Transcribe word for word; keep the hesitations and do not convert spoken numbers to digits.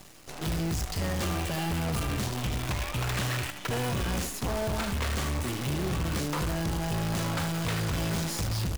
is ten thousand more. But I swear that you were the last.